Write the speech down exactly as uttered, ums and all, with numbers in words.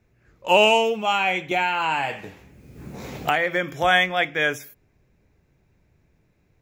Oh my God. I have been playing like this